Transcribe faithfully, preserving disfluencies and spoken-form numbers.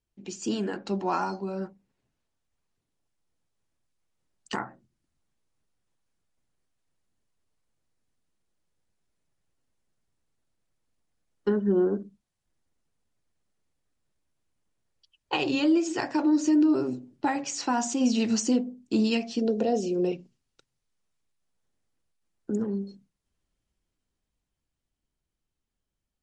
Piscina, toboágua. Tá. Uhum. É, e eles acabam sendo parques fáceis de você ir aqui no Brasil, né? Não.